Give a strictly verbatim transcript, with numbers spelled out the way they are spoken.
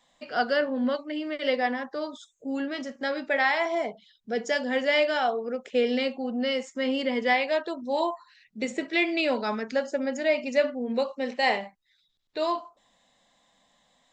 अगर होमवर्क नहीं मिलेगा ना तो स्कूल में जितना भी पढ़ाया है बच्चा घर जाएगा वो खेलने कूदने इसमें ही रह जाएगा, तो वो डिसिप्लिन नहीं होगा। मतलब समझ रहे हैं कि जब होमवर्क मिलता है तो